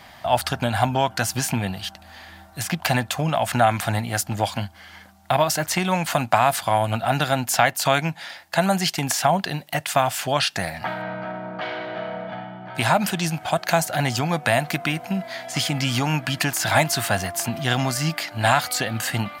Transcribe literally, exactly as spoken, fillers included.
Auftritten in Hamburg, das wissen wir nicht. Es gibt keine Tonaufnahmen von den ersten Wochen. Aber aus Erzählungen von Barfrauen und anderen Zeitzeugen kann man sich den Sound in etwa vorstellen. Wir haben für diesen Podcast eine junge Band gebeten, sich in die jungen Beatles reinzuversetzen, ihre Musik nachzuempfinden.